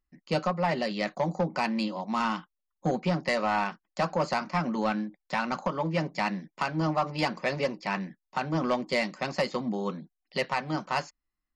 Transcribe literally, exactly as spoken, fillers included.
เกี่ยวกับรายละเอียดของโครงการนี้ออกมาฮู้เพียงแต่ว่าจะก่อสร้างทางด่วนจากนครหลวงเวียงจันทน์ผ่านเมืองวังเวียงแขวงเวียงจันทน์ผ่านเมืองหลวงแจ้งแขวงไสสมบูรณ์และผ่านเมืองพัส